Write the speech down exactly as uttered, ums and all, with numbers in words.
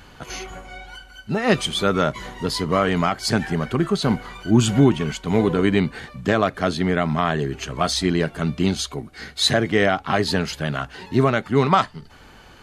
Neću sada da se bavim akcentima, toliko sam uzbuđen što mogu da vidim dela Kazimira Maljevića, Vasilija Kandinskog, Sergeja Eisensteina, Ivana Kljuna, ma,